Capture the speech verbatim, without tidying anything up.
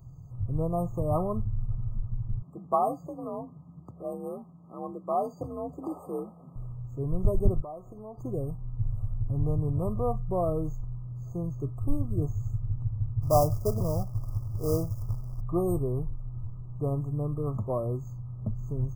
And then I say, I want the buy signal right here. I want the buy signal to be true. So it means I get a buy signal today. And then the number of bars since the previous buy signal is greater than the number of bars since